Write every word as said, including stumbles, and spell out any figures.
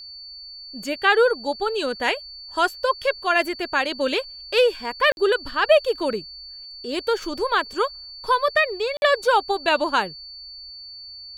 যে কারুর গোপনীয়তায় হস্তক্ষেপ করা যেতে পারে বলে এই হ্যাকারগুলো ভাবে কী করে? এ তো শুধুমাত্র ক্ষমতার নির্লজ্জ অপব্যবহার!